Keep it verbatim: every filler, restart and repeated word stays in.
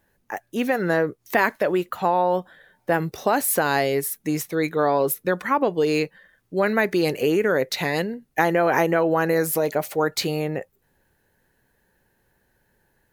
even the fact that we call them plus size, these three girls, they're probably, one might be an eight or a ten. I know, I know one is like a fourteen.